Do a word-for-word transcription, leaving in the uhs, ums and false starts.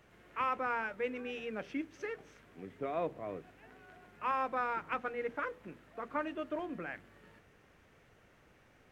Aber wenn ich mich in ein Schiff setze? Musst du auch raus. Aber auf einen Elefanten, da kann ich da drum bleiben.